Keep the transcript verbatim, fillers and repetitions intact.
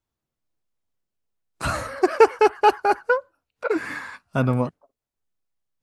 انا ما